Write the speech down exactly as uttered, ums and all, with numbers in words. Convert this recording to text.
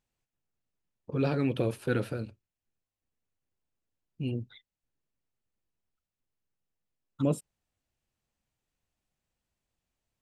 كل حاجة متوفرة فعلا. مم. مصر.